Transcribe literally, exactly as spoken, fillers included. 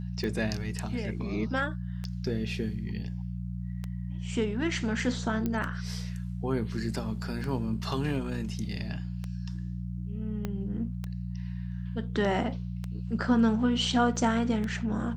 就再也没尝试过。鳕鱼吗？对，鳕鱼。鳕鱼为什么是酸的？我也不知道，可能是我们烹饪问题。嗯，不对，你可能会需要加一点什么